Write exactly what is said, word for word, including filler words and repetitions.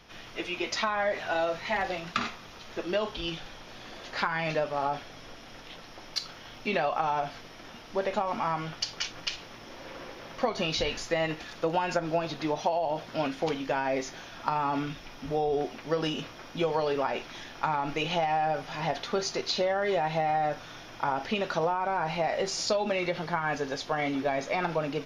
if you get tired of having the milky kind of, uh, you know, uh, what they call them, um, protein shakes, then the ones I'm going to do a haul on for you guys um, will really, you'll really like. Um, they have, I have Twisted Cherry, I have uh, Pina Colada, I have, it's so many different kinds of this brand, you guys, and I'm going to give